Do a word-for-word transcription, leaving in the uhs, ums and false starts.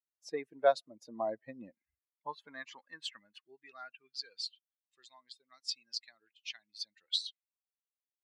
safe investments, in my opinion. Most financial instruments will be allowed to exist for as long as they're not seen as counter to Chinese interests.